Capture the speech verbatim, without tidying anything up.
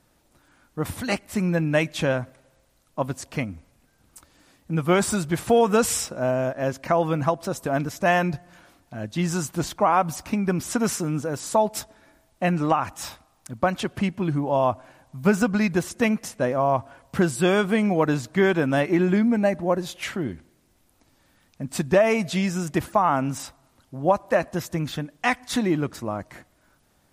reflecting the nature of its king. In the verses before this, uh, as Calvin helps us to understand, uh, Jesus describes kingdom citizens as salt and light, a bunch of people who are visibly distinct. They are preserving what is good and they illuminate what is true. And today, Jesus defines what that distinction actually looks like